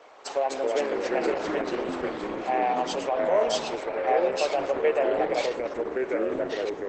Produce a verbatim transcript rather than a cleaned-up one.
Esperant doncs ben els seus balcons, eh, posen trompeta i la clareta.